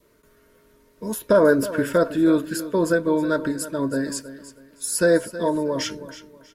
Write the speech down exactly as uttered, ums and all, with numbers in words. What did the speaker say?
Most parents prefer to use disposable nappies nowadays, to save on washing.